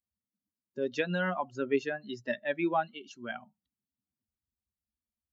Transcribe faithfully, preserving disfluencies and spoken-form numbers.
The general observation is that everyone aged well.